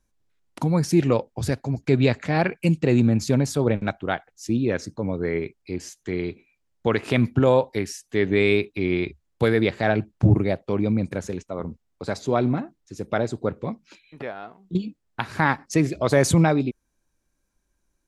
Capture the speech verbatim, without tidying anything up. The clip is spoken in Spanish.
¿cómo decirlo? O sea, como que viajar entre dimensiones sobrenaturales, ¿sí? Así como de, este, por ejemplo, este de, eh, puede viajar al purgatorio mientras él está dormido. O sea, su alma se separa de su cuerpo Ya. y, ajá, sí, sí, o sea, es una habilidad